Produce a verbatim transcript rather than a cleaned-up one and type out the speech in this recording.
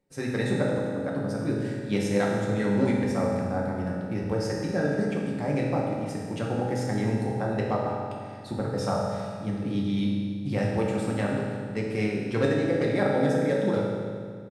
Se diferencia un gato porque los gatos no hacen ruido. Y ese era un sonido muy pesado que andaba caminando. Y después se tira del techo y cae en el patio y se escucha como que se cayera un costal de papa súper pesado. Y, y, y ya después yo soñando de que yo me tenía que pelear con esa criatura